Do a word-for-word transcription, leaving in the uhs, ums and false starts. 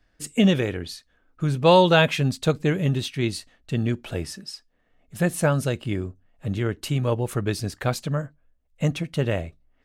It's innovators whose bold actions took their industries to new places. If that sounds like you and you're a T-Mobile for Business customer, enter today.